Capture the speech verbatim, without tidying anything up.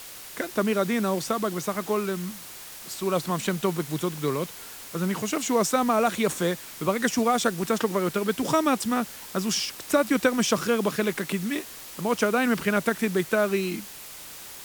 כן, תמיר עדין, נאור סבק, בסך הכל עשו לעצמם שם טוב בקבוצות גדולות, אז אני חושב שהוא עשה מהלך יפה, וברגע שהוא ראה שהקבוצה שלו כבר יותר בטוחה מעצמה, אז הוא קצת יותר משחרר בחלק הקדמי, למרות שעדיין מבחינה טקטית ביתר היא